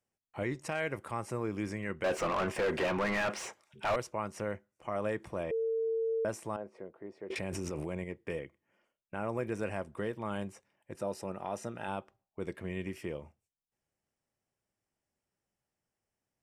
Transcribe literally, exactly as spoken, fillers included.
Are you tired of constantly losing your bets on unfair gambling apps? Our sponsor, Parlay Play, best lines to increase your chances of winning it big. Not only does it have great lines, it's also an awesome app with a community feel.